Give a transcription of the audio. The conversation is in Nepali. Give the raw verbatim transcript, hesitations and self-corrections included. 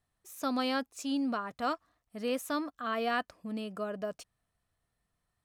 समय चिनबाट रेसम आयात हुने गर्दथ्यो।